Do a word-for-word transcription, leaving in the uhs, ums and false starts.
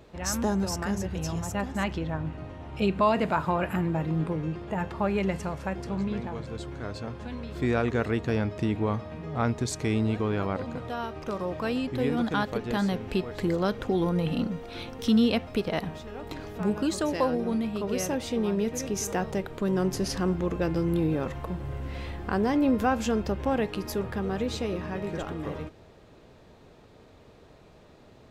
ستانو دامن نگیرم. ای باد بهار عنبرین بوی، در پای لطافت تو میرم. Fidalga rica y antigua, antes que Íñigo de Abarca. Prorogaiitojon atittane pittila tulunihin, kini epide. Kołysał się niemiecki statek płynący z Hamburga do New Yorku, a na nim Wawrząt Toporek i córka Marysia jechali do Ameryki.